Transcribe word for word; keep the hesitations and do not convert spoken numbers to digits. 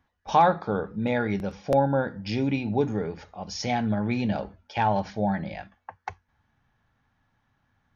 Parker married the former Judy Woodruff of San Marino, California.